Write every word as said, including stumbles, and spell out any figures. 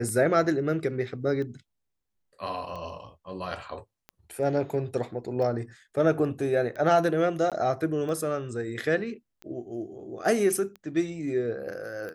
الزعيم عادل امام كان بيحبها جدا. اه الله يرحمه. فانا كنت رحمه الله عليه. فانا كنت يعني انا عادل امام ده اعتبره مثلا زي خالي، و- و- واي ست بي